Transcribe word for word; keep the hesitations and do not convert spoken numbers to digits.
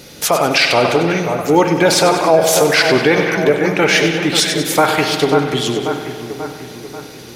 Veranstaltungen wurden deshalb auch von Studenten der unterschiedlichsten Fachrichtungen besucht.